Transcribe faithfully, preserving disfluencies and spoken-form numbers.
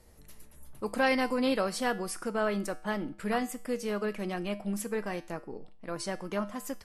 우크라이나군이 러시아 모스크바와 인접한 브란스크 지역을 겨냥해 공습을 가했다고 러시아 국영 타스